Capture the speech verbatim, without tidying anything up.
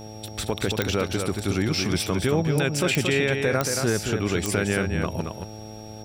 spotkać także artystów, którzy już wystąpią. Co się dzieje teraz przy dużej scenie? No,